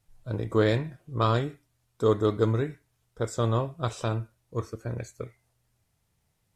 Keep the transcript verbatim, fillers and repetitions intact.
Ynni Gwên, Mai, dod o Gymru, personol, allan, wrth y ffenestr.